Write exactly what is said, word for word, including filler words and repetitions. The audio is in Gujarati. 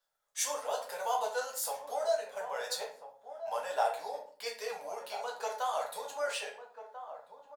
શું રદ કરવા બદલ સંપૂર્ણ રિફંડ મળે છે? મને લાગ્યું કે તે મૂળ કિંમત કરતાં અડધું જ મળશે.